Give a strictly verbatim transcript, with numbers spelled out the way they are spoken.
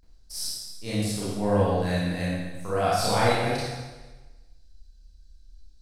into the world and, and for us. So I, I